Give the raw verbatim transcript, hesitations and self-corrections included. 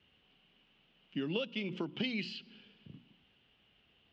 If you're looking for peace,